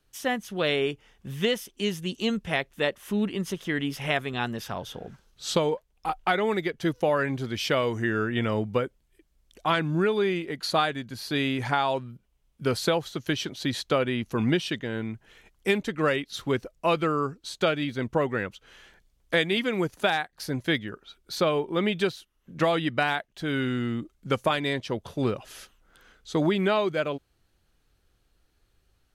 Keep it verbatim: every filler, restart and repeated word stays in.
sense way, this is the impact that food insecurity is having on this household. So I, I don't want to get too far into the show here, you know, but I'm really excited to see how the self-sufficiency study for Michigan integrates with other studies and programs, and even with facts and figures. So let me just draw you back to the financial cliff. So we know that a